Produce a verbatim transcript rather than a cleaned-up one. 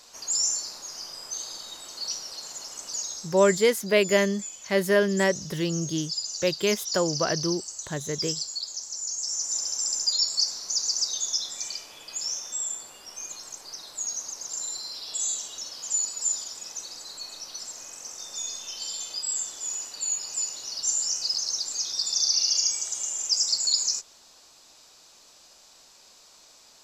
Borges vegan hazelnut ꯗ꯭ꯔꯤꯡꯛꯒꯤ package ꯇꯧꯕ ꯑꯗꯨ ꯐꯖꯗꯦ꯫